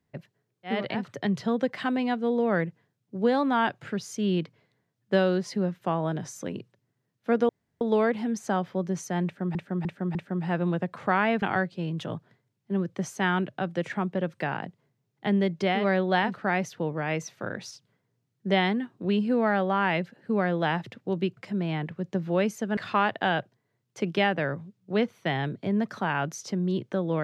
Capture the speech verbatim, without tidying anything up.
dead left until the coming of the Lord will not precede those who have fallen asleep. For the Lord himself will descend from, from, from, from heaven with a cry of an archangel and with the sound of the trumpet of God. And the dead who are left in Christ will rise first. Then we who are alive, who are left, will be commanded with the voice of a caught up together with them in the clouds to meet the Lord